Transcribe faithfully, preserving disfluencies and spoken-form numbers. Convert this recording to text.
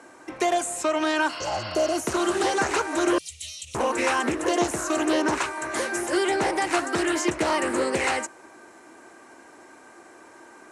तेरे सुर में ना तेरे सुर में ना गब्बरू हो गया नी तेरे सुर में ना सुर में दा गब्बरू शिकार हो गया।